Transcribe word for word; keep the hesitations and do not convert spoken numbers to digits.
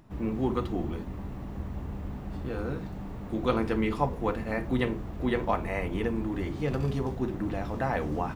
มึงพูดก็ถูกเลยเฮ้ยกูกำลังจะมีครอบครัวแท้ๆกูยังกูยังอ่อนแออย่างนี้แล้วมึงดูดิเฮียแล้วมึงคิดว่ากูจะดูแลเขาได้หรอวะ